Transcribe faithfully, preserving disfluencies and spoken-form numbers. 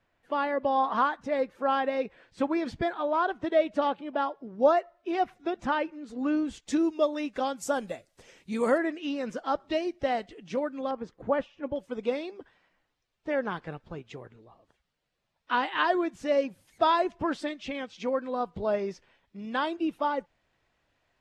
Fireball Hot Take Friday. So we have spent a lot of today talking about what if the Titans lose to Malik on Sunday. You heard in Ian's update that Jordan Love is questionable for the game. They're not going to play Jordan Love. I, I would say five percent chance Jordan Love plays, ninety-five